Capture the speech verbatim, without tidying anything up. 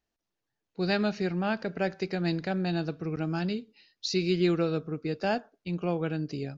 Podem afirmar que pràcticament cap mena de programari, sigui lliure o de propietat, inclou garantia.